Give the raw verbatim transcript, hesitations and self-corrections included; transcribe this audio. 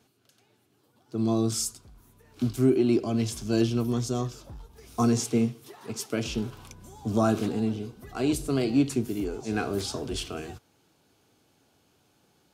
the most brutally honest version of myself. Honesty, expression, vibe and energy. I used to make YouTube videos and that was soul destroying.